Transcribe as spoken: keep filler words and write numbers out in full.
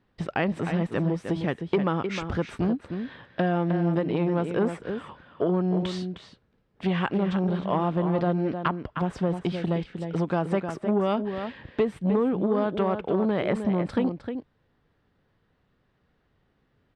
das eins, das heißt, er muss sich halt immer spritzen, ähm, wenn irgendwas ist. Und wir hatten dann schon gedacht, oh, wenn wir dann ab, was weiß ich, vielleicht sogar sechs Uhr bis null Uhr dort ohne Essen und Trinken